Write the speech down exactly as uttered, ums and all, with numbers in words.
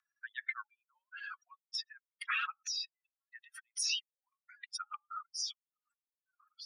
Jaccarino und äh, hat in der Definition dieser Abkürzung